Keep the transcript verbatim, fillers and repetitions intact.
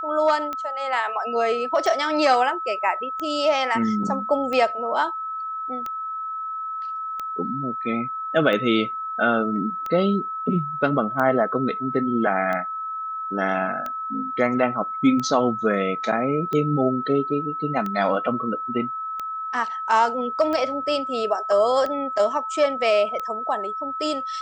luôn, cho nên là mọi người hỗ trợ nhau nhiều lắm, kể cả đi thi hay là ừ. trong công việc nữa. Ừ. Cũng ok. Nếu vậy thì uh, cái văn bằng hai là công nghệ thông tin là là Trang đang học chuyên sâu về cái cái môn cái cái cái, cái ngành nào ở trong công nghệ thông tin? À, à, công nghệ thông tin thì bọn tớ tớ học chuyên về hệ thống quản lý thông tin,